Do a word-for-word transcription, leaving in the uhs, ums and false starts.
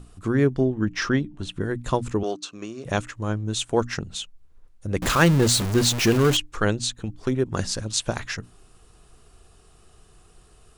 agreeable retreat was very comfortable to me after my misfortunes, and the kindness of this generous prince completed my satisfaction.